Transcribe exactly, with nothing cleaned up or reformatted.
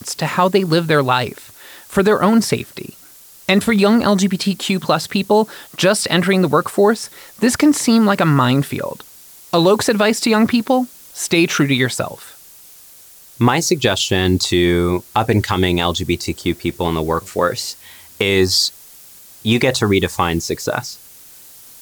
to how they live their life, for their own safety. And for young L G B T Q plus people just entering the workforce, this can seem like a minefield. Alok's advice to young people? Stay true to yourself. My suggestion to up-and-coming L G B T Q people in the workforce is you get to redefine success.